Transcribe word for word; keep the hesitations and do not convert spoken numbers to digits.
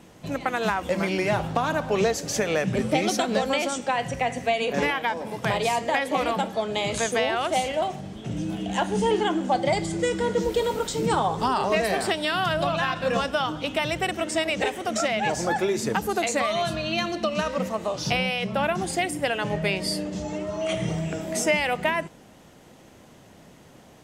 Να επαναλάβουμε. Εμιλία, πάρα πολλές celebrities. Θέλω τα κονέ σου, κάτσε, κάτσε περίπου. Ναι, αγάπη μου, πες. Μαριάντα, πες, θέλω τα κονέ σου. Βεβαίως. Θέλω... Αφού θέλετε να μου παντρέψετε, κάντε μου και ένα προξενιό. Α, θες προξενιό, εγώ αγάπη μου, εδώ. Η καλύτερη προξενήτρια, αφού το ξέρεις. Το έχουμε κλείσει. Αφού το ξέρεις. Εγώ, Εμιλία μου, το λάμπρο θα δώσω. Ε, τώρα όμως ξέρεις τι θέλω να μου πεις. Ξέρω κάτι.